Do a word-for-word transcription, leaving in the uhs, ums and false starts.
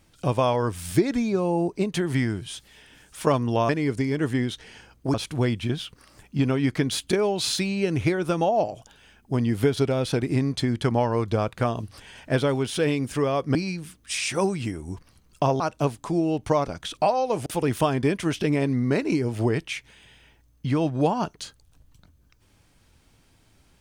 of our video interviews from many of the interviews with wages. You know, you can still see and hear them all when you visit us at into tomorrow dot com. As I was saying throughout, we show you a lot of cool products, all of which you'll find interesting and many of which you'll want.